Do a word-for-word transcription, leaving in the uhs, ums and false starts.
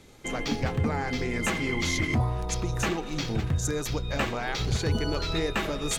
It's like we got blind man skills. She speaks no evil, says whatever. After shaking up dead feathers,